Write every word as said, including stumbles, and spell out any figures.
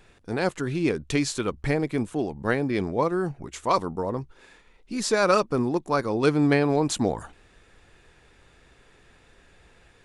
And after he had tasted a pannikin full of brandy and water, which father brought him, he sat up and looked like a living man once more.